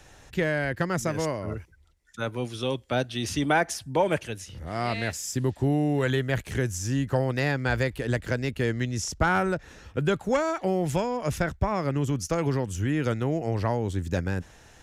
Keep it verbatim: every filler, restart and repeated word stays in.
Euh, comment ça yes, va? Ça va vous autres, Pat, J C, Max? Bon mercredi. Ah, merci beaucoup. Les mercredis qu'on aime avec la chronique municipale. De quoi on va faire part à nos auditeurs aujourd'hui, Renaud? On jase, évidemment.